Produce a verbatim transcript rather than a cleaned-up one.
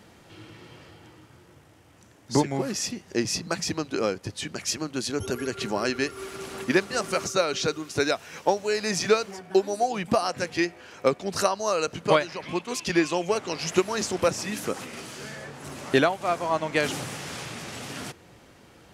C'est quoi ici? Et ici, maximum de... Ouais, t'es dessus, maximum de Zilotes, t'as vu là, qui vont arriver. Il aime bien faire ça, Shadoun, c'est-à-dire envoyer les Zilotes au moment où il part attaquer. Euh, contrairement à la plupart ouais. des joueurs Protoss qui les envoient quand justement ils sont passifs. Et là, on va avoir un engagement.